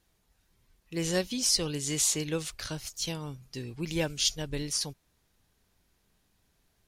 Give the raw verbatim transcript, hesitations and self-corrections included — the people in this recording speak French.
Les avis sur les essais lovecraftiens de William Schnabel sont